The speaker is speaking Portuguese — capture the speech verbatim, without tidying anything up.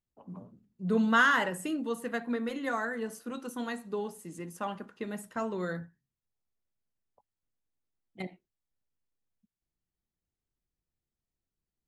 do mar, assim, você vai comer melhor e as frutas são mais doces. Eles falam que é porque é mais calor. É.